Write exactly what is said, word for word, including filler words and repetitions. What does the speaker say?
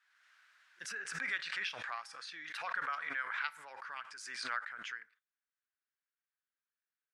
It's a, it's a big educational process. You talk about, you know, half of all chronic disease in our country